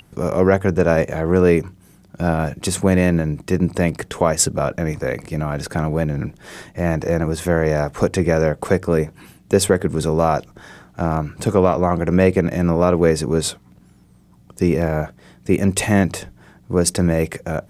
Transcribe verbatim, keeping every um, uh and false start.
a record that I, I really uh, just went in and didn't think twice about anything. You know, I just kind of went in, and, and it was very uh, put together quickly. This record was a lot, um, took a lot longer to make, and in a lot of ways it was the, uh, the intent was to make a,